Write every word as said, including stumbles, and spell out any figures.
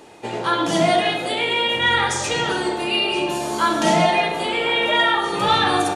I'm better than I should be. I'm better.